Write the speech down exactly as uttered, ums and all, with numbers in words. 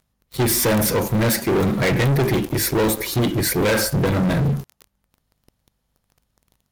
His sense of masculine identity is lost. He is less than a man.